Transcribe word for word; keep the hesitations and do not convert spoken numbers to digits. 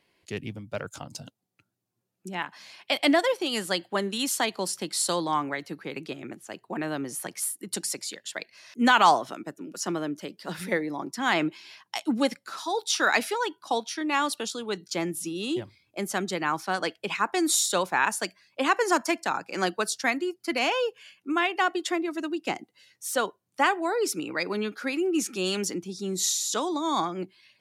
get even better content. Yeah. And another thing is like when these cycles take so long, right, to create a game, it's like one of them is like, it took six years, right? Not all of them, but some of them take a very long time. With culture, I feel like culture now, especially with Gen Z yeah. and some Gen Alpha, like it happens so fast. Like it happens on TikTok and like what's trendy today might not be trendy over the weekend. So that worries me, right? When you're creating these games and taking so long,